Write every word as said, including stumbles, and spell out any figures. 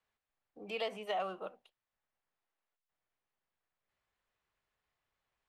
دي لذيذة قوي برضه.